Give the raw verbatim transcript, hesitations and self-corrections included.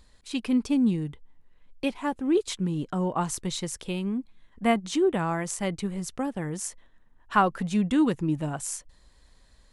She continued, "It hath reached me, O auspicious king, that Judar said to his brothers, 'How could you do with me thus?